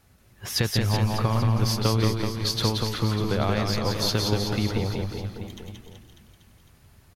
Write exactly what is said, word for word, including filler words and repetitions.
Set in Hong Kong, the story is told through the eyes of several people.